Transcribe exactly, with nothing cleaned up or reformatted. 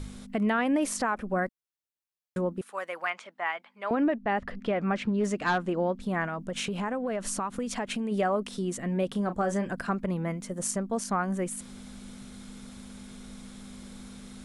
At nine, they stopped work before they went to bed. No one but Beth could get much music out of the old piano, but she had a way of softly touching the yellow keys and making a pleasant accompaniment to the simple songs they sang.